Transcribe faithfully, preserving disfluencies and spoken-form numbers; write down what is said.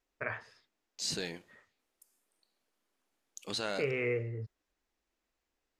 Tras. Sí. O sea, Eh,